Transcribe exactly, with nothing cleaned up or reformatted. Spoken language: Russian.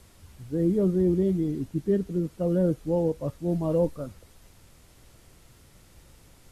за ее заявление, и теперь предоставляю слово послу Марокко.